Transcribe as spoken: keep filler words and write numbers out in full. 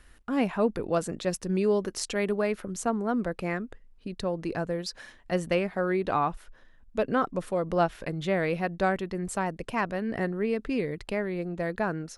"I hope it wasn't just a mule that strayed away from some lumber camp," he told the others as they hurried off, but not before Bluff and Jerry had darted inside the cabin and reappeared carrying their guns.